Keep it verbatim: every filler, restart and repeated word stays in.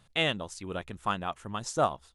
and I'll see what I can find out for myself.